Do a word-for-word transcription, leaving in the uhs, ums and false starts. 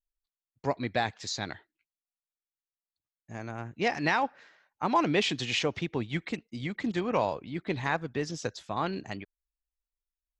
brought me back to center. And uh, yeah, now I'm on a mission to just show people you can you can do it all. You can have a business that's fun and you